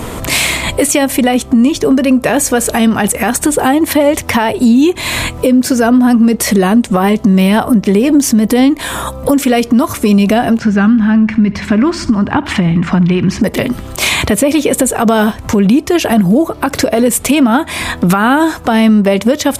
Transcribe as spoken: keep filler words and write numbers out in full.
Ist ja vielleicht nicht unbedingt das, was einem als erstes einfällt, K I im Zusammenhang mit Land, Wald, Meer und Lebensmitteln und vielleicht noch weniger im Zusammenhang mit Verlusten und Abfällen von Lebensmitteln. Tatsächlich ist es aber politisch ein hochaktuelles Thema, war beim Weltwirtschaftsforum